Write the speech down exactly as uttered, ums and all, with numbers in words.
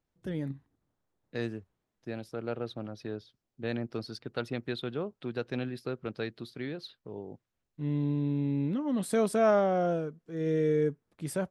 bien. Eh, tienes toda la razón, así es. Ven, entonces, ¿qué tal si empiezo yo? ¿Tú ya tienes listo de pronto ahí tus trivias? O... Mm, no, no sé, o sea, eh, quizás